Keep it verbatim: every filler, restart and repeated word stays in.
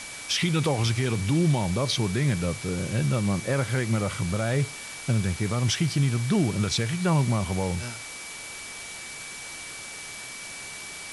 Schiet er toch eens een keer op doel, man. Dat soort dingen. Dat, uh, hè, dan, dan erger ik me dat gebrei. En dan denk ik, waarom schiet je niet op doel? En dat zeg ik dan ook maar gewoon. Ja.